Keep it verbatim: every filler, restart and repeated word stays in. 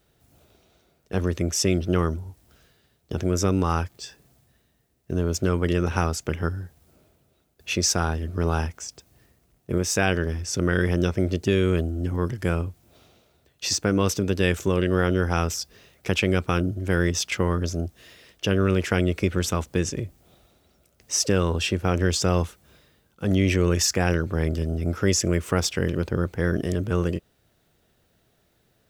Everything seemed normal. Nothing was unlocked, and there was nobody in the house but her. She sighed and relaxed. It was Saturday, so Mary had nothing to do and nowhere to go. She spent most of the day floating around her house, catching up on various chores and generally trying to keep herself busy. Still, she found herself unusually scatterbrained and increasingly frustrated with her apparent inability.